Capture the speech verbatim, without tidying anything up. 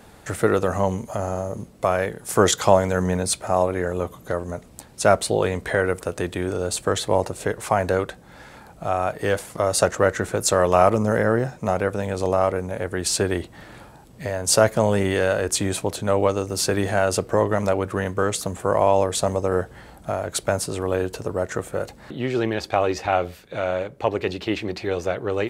retrofit their home uh, by first calling their municipality or local government. It's absolutely imperative that they do this, first of all, to fi find out uh, if uh, such retrofits are allowed in their area. Not everything is allowed in every city. And secondly, uh, it's useful to know whether the city has a program that would reimburse them for all or some of their uh, expenses related to the retrofit. Usually municipalities have uh, public education materials that relate